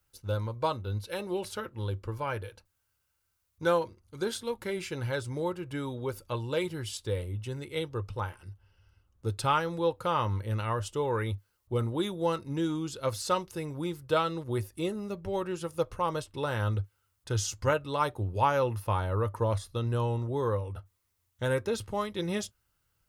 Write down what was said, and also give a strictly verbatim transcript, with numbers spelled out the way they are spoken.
them abundance and will certainly provide it. Now, this location has more to do with a later stage in the Abra plan. The time will come in our story when we want news of something we've done within the borders of the Promised Land to spread like wildfire across the known world. And at this point in history,